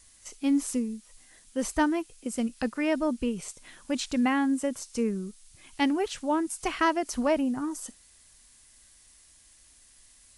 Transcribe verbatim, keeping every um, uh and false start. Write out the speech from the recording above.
In sooth, the stomach is an agreeable beast which demands its due, and which wants to have its wedding also.